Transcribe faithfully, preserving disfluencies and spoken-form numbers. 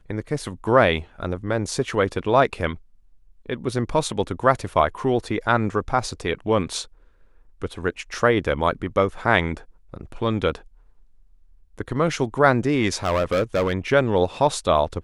In the case of Gray, and of men situated like him, it was impossible to gratify cruelty and rapacity at once, but a rich trader might be both hanged and plundered. The commercial grandees, however, though in general hostile to